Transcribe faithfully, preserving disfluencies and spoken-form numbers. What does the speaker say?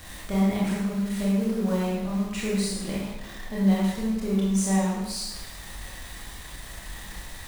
Then everyone faded away unobtrusively and left them to themselves.